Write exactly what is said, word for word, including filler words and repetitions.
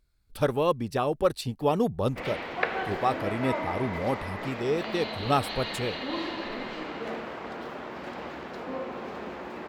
અથર્વ, બીજા પર છીંકવાનું બંધ કર. કૃપા કરીને તારું મોં ઢાંકી દે. તે ઘૃણાસ્પદ છે.